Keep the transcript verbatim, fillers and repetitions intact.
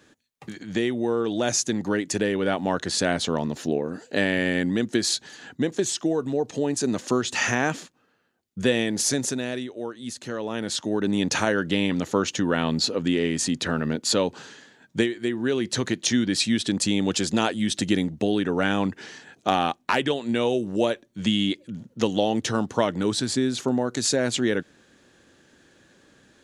they were less than great today without Marcus Sasser on the floor. And Memphis Memphis scored more points in the first half than Cincinnati or East Carolina scored in the entire game, the first two rounds of the A A C tournament. So they they really took it to this Houston team, which is not used to getting bullied around. Uh, I don't know what the the long-term prognosis is for Marcus Sasser. He had a